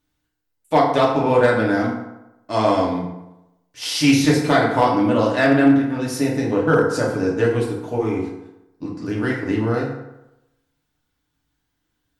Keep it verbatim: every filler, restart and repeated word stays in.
fucked up about Eminem. Um, she's just kind of caught in the middle. Eminem didn't really say anything about her, except for that there goes the Coy Leroy. Leroy.